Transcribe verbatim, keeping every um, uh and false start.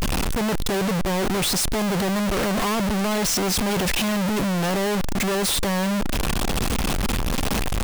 From the playboard were suspended a number of odd devices made of hand-beaten metal, drillstone,